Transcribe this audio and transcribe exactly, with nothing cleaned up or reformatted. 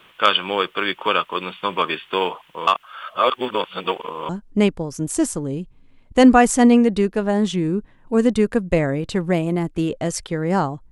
kažem, ovaj prvi korak, odnosno obavijest o Naples and Sicily, then by sending the Duke of Anjou or the Duke of Berry to reign at the Escurial.